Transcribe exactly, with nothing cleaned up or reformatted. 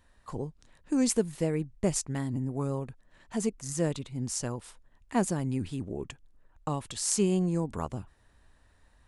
who is the very best man in the world, has exerted himself, as I knew he would, after seeing your brother.